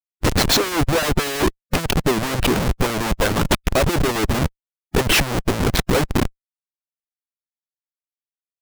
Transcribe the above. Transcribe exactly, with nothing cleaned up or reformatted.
So while the into the region where we balance probability and chance and expected.